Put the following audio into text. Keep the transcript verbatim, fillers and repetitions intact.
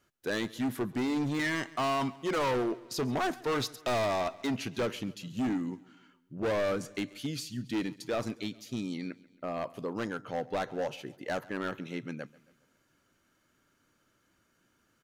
Thank you for being here. Um, you know, so my first uh, introduction to you was a piece you did in two thousand eighteen uh, for The Ringer called Black Wall Street, the African-American haven that